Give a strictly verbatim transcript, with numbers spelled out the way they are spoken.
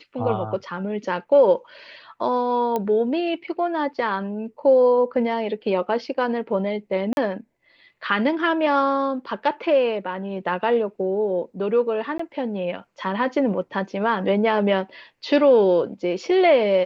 싶은 걸 먹고 아. 잠을 자고 어 몸이 피곤하지 않고 그냥 이렇게 여가 시간을 보낼 때는 가능하면 바깥에 많이 나가려고 노력을 하는 편이에요. 잘하지는 못하지만 왜냐하면 주로 이제 실내